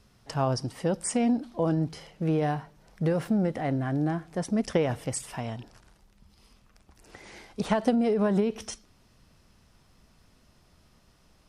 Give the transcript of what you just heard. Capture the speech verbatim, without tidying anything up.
zweitausendvierzehn und wir dürfen miteinander das Maitreya-Fest feiern. Ich hatte mir überlegt,